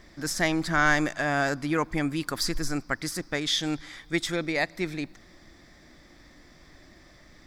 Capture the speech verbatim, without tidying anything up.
At the same time, uh, the European Week of Citizen Participation, which will be actively